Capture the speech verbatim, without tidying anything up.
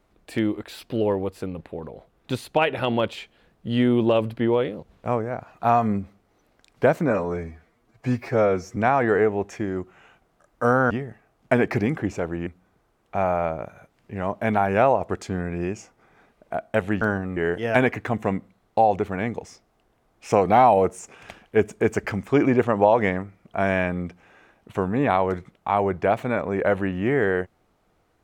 to explore what's in the portal, despite how much you loved B Y U? Oh yeah, um, definitely, because now you're able to earn a year, and it could increase every year. Uh, you know, N I L opportunities every year, yeah. and it could come from all different angles. So now it's it's it's a completely different ballgame, and for me, I would I would definitely every year